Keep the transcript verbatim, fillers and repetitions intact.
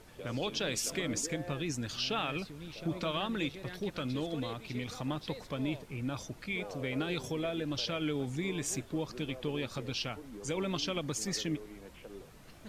למרות שההסכם, הסכם פריז, נכשל, הוא תרם להתפתחות הנורמה כי מלחמה תוקפנית אינה חוקית ואינה יכולה למשל להוביל לסיפוח טריטוריה חדשה. זהו למשל הבסיס ש...